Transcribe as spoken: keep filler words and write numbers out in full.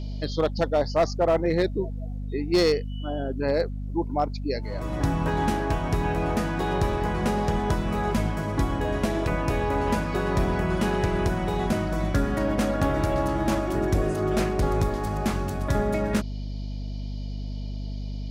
सुरक्षा का एहसास कराने हेतु ये जो है रूट मार्च किया गया।